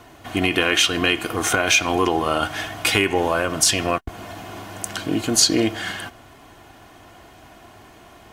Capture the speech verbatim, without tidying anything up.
you need to actually make or fashion a little uh, cable. I haven't seen one. You can see